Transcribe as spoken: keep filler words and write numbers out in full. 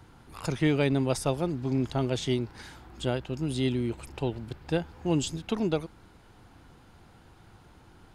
қыркүйек айынан басталған, бүгін таңға шейін айтып отырмыз, елу үй толық бітті. Оның ішінде тұрғындар